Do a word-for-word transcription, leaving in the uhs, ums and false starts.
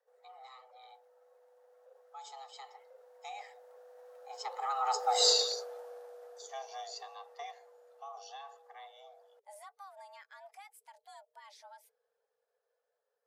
Фінляндії. Хочу навчати тих, і ця програма розповість. Зосереджуйся на тих, хто вже в країні. Заповнення анкет стартує першого